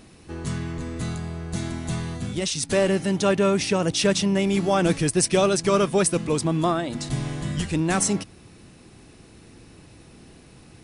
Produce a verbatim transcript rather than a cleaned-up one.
Yeah, she's better than Dido, Charlotte Church and Amy Winehouse, cause this girl has got a voice that blows my mind. You can now sing